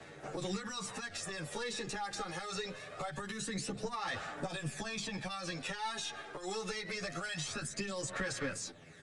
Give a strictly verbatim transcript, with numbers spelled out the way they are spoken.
Will the Liberals fix the inflation tax on housing by producing supply, not inflation causing cash, or will they be the Grinch that steals Christmas?